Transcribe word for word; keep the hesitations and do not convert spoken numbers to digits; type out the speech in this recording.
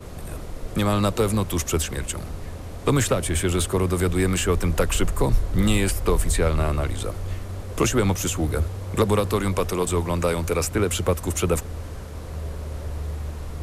Niemal na pewno tuż przed śmiercią. Domyślacie się, że skoro dowiadujemy się o tym tak szybko, nie jest to oficjalna analiza. Prosiłem o przysługę. W laboratorium patolodzy oglądają teraz tyle przypadków przedawki.